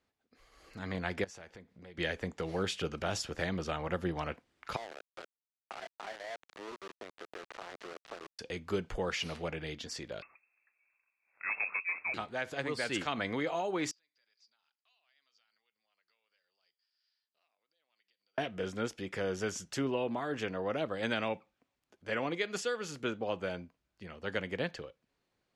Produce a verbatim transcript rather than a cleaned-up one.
I mean, I guess I think maybe I think the worst or the best with Amazon, whatever you want to call it. But I, I absolutely think that they're trying to replace a good portion of what an agency does. Uh, that's I think we'll that's see. coming. We always think that it's not. Oh, Amazon wouldn't want to go there. Like, oh, they don't want to get into that business because it's too low margin or whatever. And then oh, they don't want to get into services business. Well, then you know they're going to get into it.